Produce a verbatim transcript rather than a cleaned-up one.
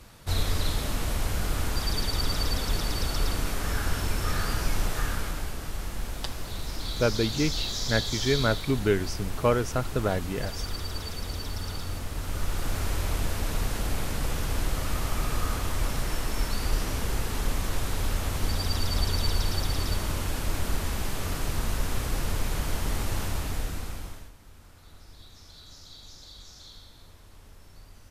و به یک نتیجه مطلوب برسیم. کار سخت بعدی است.